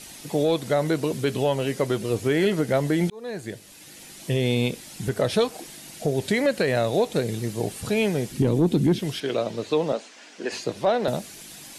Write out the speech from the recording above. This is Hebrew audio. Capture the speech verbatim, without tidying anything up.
קורות גם בדרום אמריקה בברזיל וגם באינדונזיה. וכאשר קורטים את היערות האלה והופכים את יערות הגשם של האמזונס לסוואנה,